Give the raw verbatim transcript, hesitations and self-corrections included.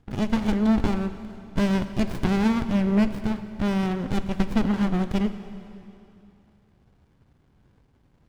Det kan handle om øh, et bedre øh, mønster, øh, at vi kan have været til.